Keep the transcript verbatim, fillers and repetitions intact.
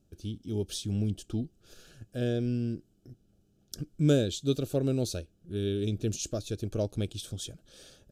a ti, eu aprecio muito tu, um, mas de outra forma eu não sei, uh, em termos de espaço temporal, como é que isto funciona.